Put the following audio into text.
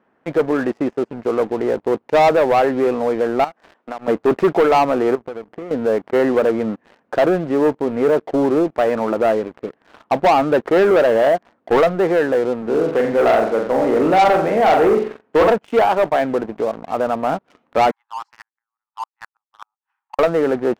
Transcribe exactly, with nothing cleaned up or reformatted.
Communicable diseases சொல்லக்கூடிய தொற்றாத வாழ்வியல் நோய்கள்லாம் நம்மை தொற்றிக்கொள்ளாமல் இருப்பதற்கு இந்த கேழ்வரகின் கருஞ்சிவப்பு நிறக்கூறு பயனுள்ளதா இருக்கு. அப்போ அந்த கேழ்வரகை குழந்தைகள்ல இருந்து பெண்களா இருக்கட்டும் எல்லாருமே அதை தொடர்ச்சியாக பயன்படுத்திட்டு வரணும். அதை நம்ம ராகி தோசை, குழந்தைகளுக்கு